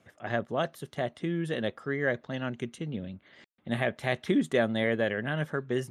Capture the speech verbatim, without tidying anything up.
I have lots of tattoos and a career I plan on continuing. And I have tattoos down there that are none of her business.